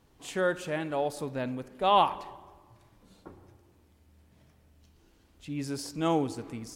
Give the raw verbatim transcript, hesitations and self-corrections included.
church and also then with God. Jesus knows that these